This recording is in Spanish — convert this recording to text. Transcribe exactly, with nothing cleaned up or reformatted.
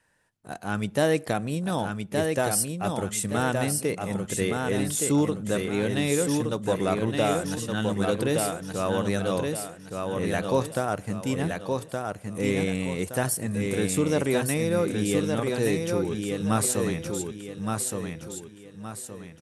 A, a mitad de camino, a mitad de camino, aproximadamente entre el sur de Río Negro, yendo por la ruta nacional número tres, que va bordeando la costa argentina, la costa argentina, estás entre el sur de Río Negro y el norte de Chubut, más o menos, más o menos, más o menos.